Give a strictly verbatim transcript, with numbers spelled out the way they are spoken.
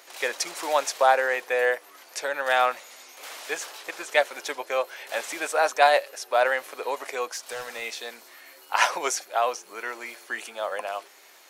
Get a two for one splatter right there. Turn around. This hit this guy for the triple kill, and see this last guy splattering for the overkill extermination. I was I was literally freaking out right now.